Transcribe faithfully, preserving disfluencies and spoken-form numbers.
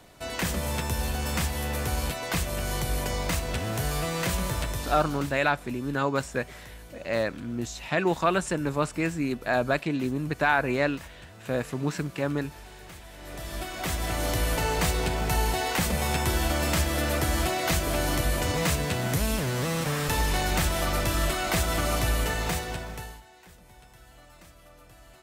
ارنولد هيلعب في اليمين اهو، بس مش حلو خالص ان فاسكيز يبقى باك اليمين بتاع ريال في موسم كامل.